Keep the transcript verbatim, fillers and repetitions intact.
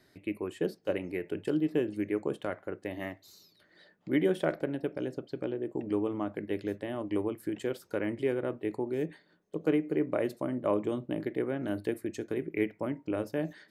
की कोशिश करेंगे। तो जल्दी से इस वीडियो को स्टार्ट करते हैं। वीडियो स्टार्ट करने से पहले सबसे पहले देखो ग्लोबल मार्केट देख लेते हैं। और ग्लोबल फ्यूचर्स करंटली अगर आप देखोगे तो करीब करीब बाईस पॉइंट डाउ जोन्स नेगेटिव है, नैस्डैक फ्यूचर करीब आठ पॉइंट प्लस है।